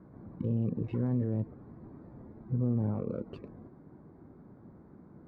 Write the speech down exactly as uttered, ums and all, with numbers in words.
and if you render it, it will now look